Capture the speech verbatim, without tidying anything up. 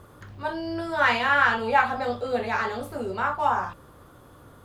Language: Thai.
มันเหนื่อยอ่ะหนูอยากทำอย่างอื่นอยากอ่านหนังสือมากกว่า